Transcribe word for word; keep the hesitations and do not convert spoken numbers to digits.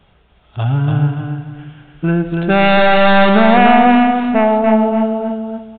I live down on fire.